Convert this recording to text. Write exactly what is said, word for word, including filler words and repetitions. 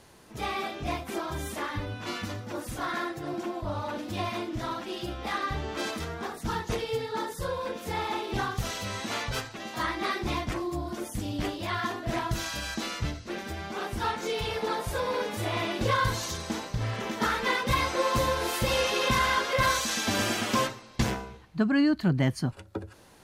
Detector Sun osvanuje nový dan. Odskočilo slunce još, pa na nebu sija brod. Odskočilo slunce još, pa na nebu sija brod. Dobro jutro, deco.